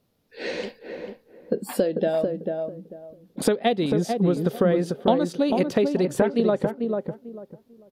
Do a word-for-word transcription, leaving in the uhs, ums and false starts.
That's so dumb. So dumb. So Eddie's, so Eddie's was the phrase, was the phrase honestly, honestly, it tasted exactly, exactly like a... Like a